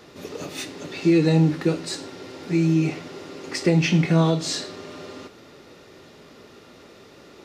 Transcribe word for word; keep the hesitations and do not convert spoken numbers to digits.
Up, up here then we've got the extension cards.